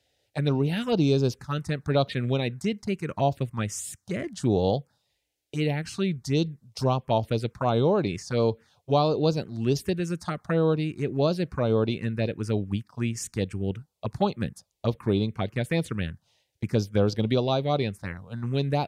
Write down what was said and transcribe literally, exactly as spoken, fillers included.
And the reality is, as content production, when I did take it off of my schedule, it actually did drop off as a priority. So while it wasn't listed as a top priority, it was a priority in that it was a weekly scheduled appointment of creating Podcast Answer Man, because there's going to be a live audience there. And when that